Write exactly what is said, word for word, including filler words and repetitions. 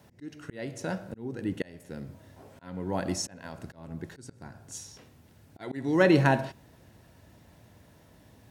good creator and all that he gave them, and were rightly sent out of the garden because of that. Uh, we've already had